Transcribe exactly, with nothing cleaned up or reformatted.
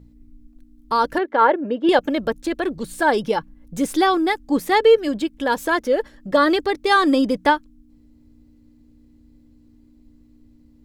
आखरकार मिगी अपने बच्चे पर गुस्सा आई गेआ जिसलै उ'न्नै कुसै बी म्यूजिक क्लासा च गाने पर ध्यान नेईं दित्ता।